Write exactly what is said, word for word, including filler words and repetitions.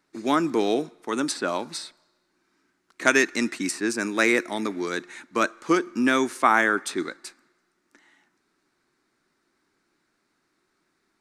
one bull for themselves, cut it in pieces, and lay it on the wood, but put no fire to it.